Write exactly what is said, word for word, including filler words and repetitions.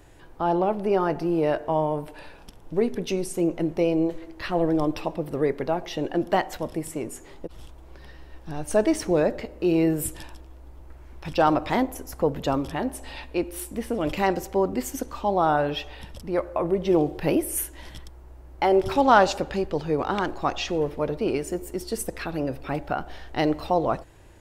I love the idea of reproducing and then colouring on top of the reproduction, and that's what this is. Uh, so this work is Pyjama Pants. It's called Pyjama Pants. It's, this is on canvas board. This is a collage, the original piece. And collage, for people who aren't quite sure of what it is, it's, it's just the cutting of paper and collage.